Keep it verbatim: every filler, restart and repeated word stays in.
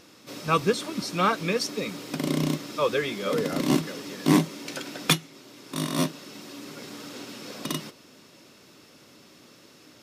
Now this one's not misting. Oh, there you go. Oh, yeah, I've got to get it.